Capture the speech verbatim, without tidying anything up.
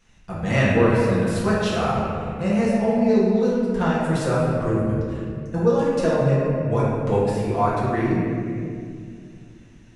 A man works in a sweatshop and has only a little time for self-improvement. Will I tell him what books he ought to read?